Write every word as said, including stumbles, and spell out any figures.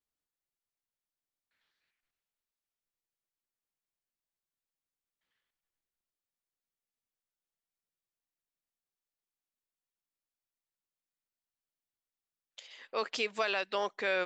Ok, voilà. Donc, euh,